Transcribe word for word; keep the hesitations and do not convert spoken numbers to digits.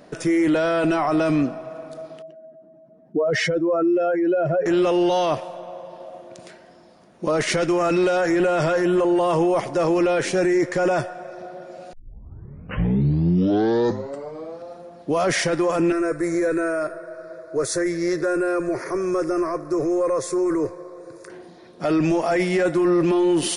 التي لا نعلم، وأشهد أن لا إله إلا الله وأشهد أن لا إله إلا الله وحده لا شريك له، وأشهد أن نبينا وسيدنا محمدًا عبده ورسوله المؤيد المنصور